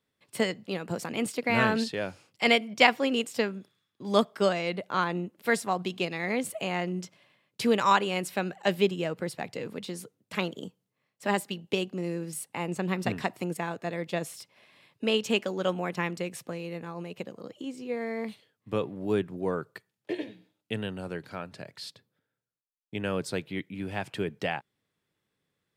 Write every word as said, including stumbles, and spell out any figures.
to, you know, post on Instagram. Nice, yeah. And it definitely needs to look good on, first of all, beginners and to an audience from a video perspective, which is tiny. So it has to be big moves. And sometimes mm. I cut things out that are just, may take a little more time to explain, and I'll make it a little easier. But would work in another context. You know, it's like you you have to adapt.